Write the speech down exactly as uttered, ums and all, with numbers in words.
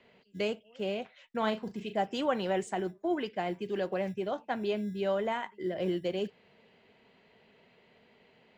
de que no hay justificativo a nivel salud pública. El título cuarenta y dos también viola el derecho